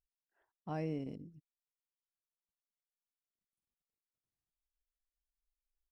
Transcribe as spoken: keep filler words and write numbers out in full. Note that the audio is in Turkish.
Ay,